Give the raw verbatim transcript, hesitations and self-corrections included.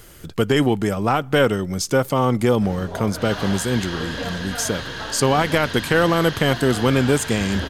but they will be a lot better when Stephon Gilmore comes back from his injury in week seven. So I got the Carolina Panthers winning this game